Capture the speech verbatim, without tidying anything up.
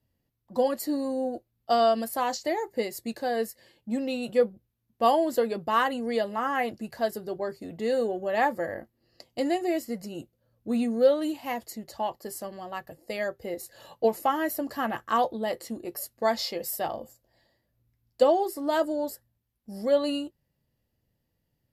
going to a massage therapist because you need your bones or your body realigned because of the work you do or whatever. And then there's the deep, where you really have to talk to someone like a therapist or find some kind of outlet to express yourself. Those levels really